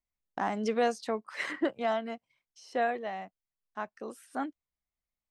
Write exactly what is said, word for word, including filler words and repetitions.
Bence biraz çok yani şöyle, haklısın.